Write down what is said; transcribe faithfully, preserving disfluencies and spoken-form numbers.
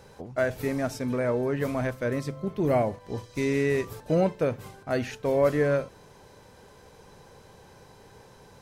A F M Assembleia hoje é uma referência cultural, porque conta a história